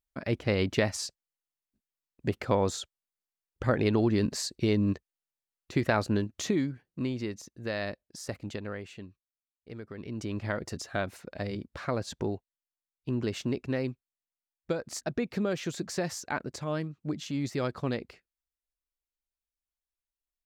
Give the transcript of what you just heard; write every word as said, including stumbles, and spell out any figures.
aka Jess, because apparently an audience in two thousand two needed their second generation immigrant Indian character to have a palatable English nickname. But a big commercial success at the time, which used the iconic